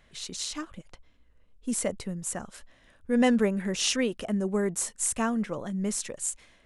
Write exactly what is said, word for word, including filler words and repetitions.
She shouted, he said to himself, remembering her shriek and the words scoundrel and mistress.